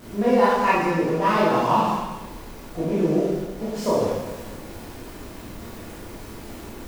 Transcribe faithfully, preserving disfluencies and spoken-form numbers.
ไม่รักกันจะอยู่กันได้หรอกูไม่รู้พวกโสด